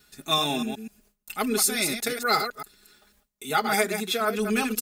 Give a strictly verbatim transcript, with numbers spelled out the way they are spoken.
Um, I'm just saying, Tay Roc, y'all might have to get y'all new member